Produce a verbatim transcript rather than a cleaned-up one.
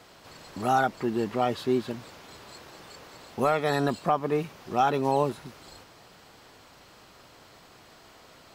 right up to the dry season, working in the property, riding horses.